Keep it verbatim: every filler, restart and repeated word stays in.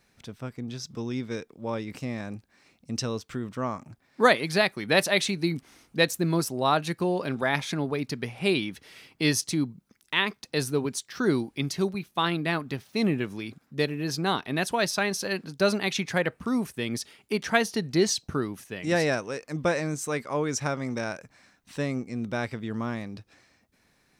to fucking just believe it while you can until it's proved wrong. Right, exactly. That's actually the that's the most logical and rational way to behave, is to act as though it's true until we find out definitively that it is not. And that's why science doesn't actually try to prove things. It tries to disprove things. Yeah, yeah. But and it's like always having that thing in the back of your mind.